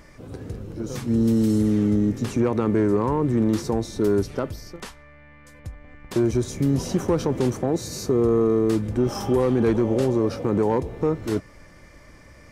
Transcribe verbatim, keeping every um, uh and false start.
Je suis titulaire d'un B E un, d'une licence STAPS. Je suis six fois champion de France, deux fois médaille de bronze au championnat d'Europe.